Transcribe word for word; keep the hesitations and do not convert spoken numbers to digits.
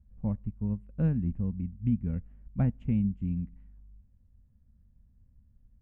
particles a little bit bigger by changing